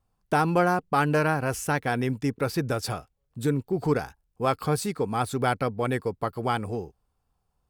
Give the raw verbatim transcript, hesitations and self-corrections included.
ताम्बडा पान्डरा रस्साका निम्ति प्रसिद्ध छ, जुन कुखुरा वा खसीको मासुबाट बनेको पकवान हो।